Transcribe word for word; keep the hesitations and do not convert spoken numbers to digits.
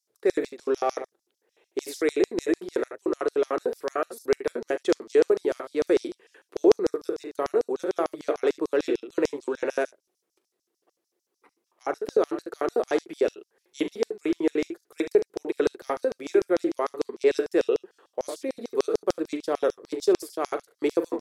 தெரிவித்துள்ளார். இஸ்ரேலின் நெருங்கிய நட்பு நாடுகளான பிரான்ஸ், பிரிட்டன் மற்றும் ஜெர்மனி ஆகியவை போர் நிறுத்தத்திற்கான உலகளாவிய அழைப்புகளில் இணைந்துள்ளன. அடுத்த ஆண்டுக்கான I P L Indian premier league cricket போட்டிகளுக்காக வீரர்களை வாங்கும் ஏலத்தில் ஆஸ்திரேலிய வேகப்பந்து வீச்சாளர் மிச்சல் ஸ்டார்க் மிகவும்